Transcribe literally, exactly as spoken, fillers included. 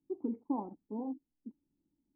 Tu quel corpo